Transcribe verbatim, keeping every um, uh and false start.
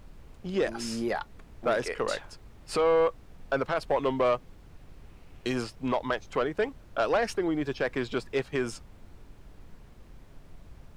Yes. Yeah. That is good. correct. So, and the passport number is not matched to anything. Uh, last thing we need to check is just if his